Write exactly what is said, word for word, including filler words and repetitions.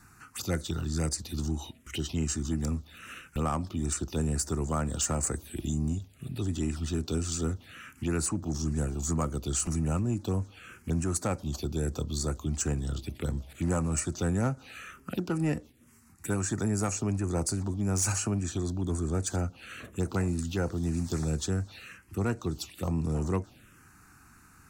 W trakcie realizacji tych dwóch wcześniejszych wymian lamp i oświetlenia, sterowania, szafek i inni, dowiedzieliśmy się też, że wiele słupów wymaga, wymaga też wymiany i to będzie ostatni wtedy etap zakończenia, że tak powiem, wymiany oświetlenia, a i pewnie to oświetlenie zawsze będzie wracać, bo gmina zawsze będzie się rozbudowywać, a jak pani widziała pewnie w internecie, to rekord tam w roku